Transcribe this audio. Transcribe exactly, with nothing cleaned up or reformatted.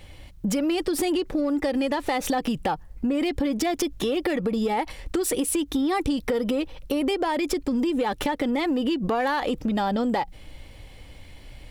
जे में तुसें गी फोन करने दा फैसला कीता, मेरे फ्रिज्जै च केह् गड़बड़ी ऐ, तुस इस्सी कि'यां ठीक करगे, एह्दे बारे च तुं'दी व्याख्या कन्नै मिगी बड़ा इतमीनान होंदा ऐ।